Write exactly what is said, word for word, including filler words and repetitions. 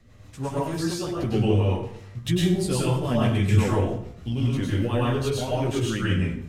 Driver selectable below. Dual self-climbing control. Bluetooth wireless audio streaming.